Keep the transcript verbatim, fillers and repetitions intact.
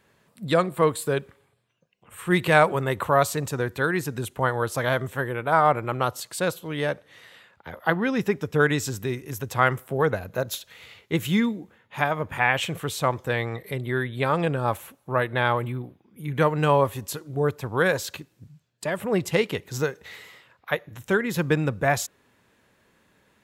young folks that freak out when they cross into their thirties at this point where it's like, I haven't figured it out and I'm not successful yet. I, I really think the thirties is the is the time for that. That's if you have a passion for something and you're young enough right now and you you don't know if it's worth the risk, definitely take it, because the, I, the thirties have been the best